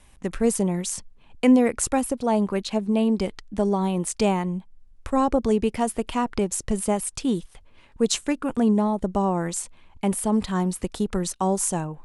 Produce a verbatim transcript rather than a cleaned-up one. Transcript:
The prisoners, in their expressive language, have named it the Lion's Den, probably because the captives possess teeth, which frequently gnaw the bars, and sometimes the keepers also.